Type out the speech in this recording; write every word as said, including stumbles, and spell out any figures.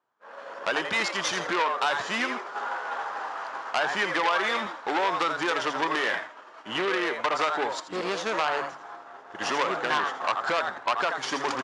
Олимпийский чемпион Афин. Афин говорим, Лондон держит в уме. Юрий Барзаковский. Переживает. Переживает, конечно. А как, а как еще может быть?